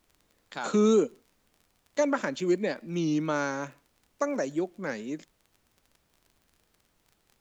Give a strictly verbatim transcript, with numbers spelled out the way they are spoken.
คือการประหารชีวิตเนี่ยมีมาตั้งแต่ยุคไหน